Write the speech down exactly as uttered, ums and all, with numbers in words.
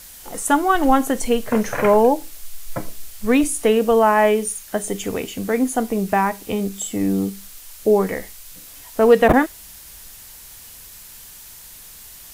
Someone wants to take control, restabilize a situation, bring something back into order. But with the Hermit,